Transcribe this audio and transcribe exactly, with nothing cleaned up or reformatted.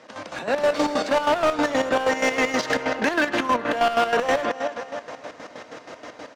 है रूठा मेरा इश्क दिल टूटा रे।